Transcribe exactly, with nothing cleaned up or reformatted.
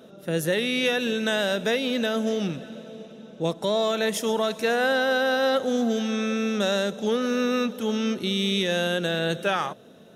فزيلنا بينهم وقال شركاؤهم ما كنتم إيانا تعبدون